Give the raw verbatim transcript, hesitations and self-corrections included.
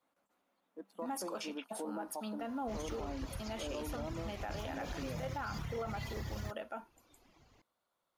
მასკოში გასულმაც წმინდანმა ურჩეულ წინა შეისო მეტ აღიარა ქრისტე და ამხილა მათი უკუნურება.